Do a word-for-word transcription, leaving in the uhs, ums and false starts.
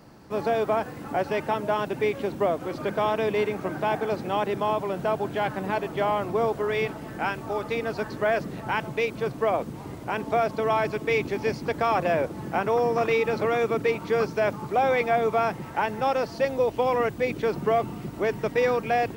over as they come down to Becher's Brook, with Staccato leading from Fabulous, Naughty Marvel and Double Jack and Hadidjar and Wolverine and Fortina's Express at Becher's Brook. And first to rise at Becher's is Staccato, and all the leaders are over Becher's. They're flowing over, and not a single faller at Becher's Brook, with the field led